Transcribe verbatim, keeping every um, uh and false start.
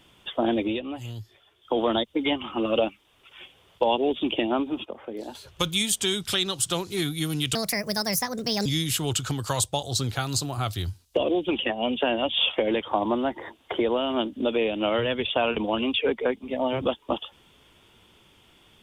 staying again, like, mm. overnight again. A lot of bottles and cans and stuff like that. But you do clean-ups, don't you? You and your daughter with others. That wouldn't be unusual to come across bottles and cans and what have you. Bottles and cans, and that's fairly common. Like Kayla and maybe an hour every Saturday morning, she would go out and get her a bit, but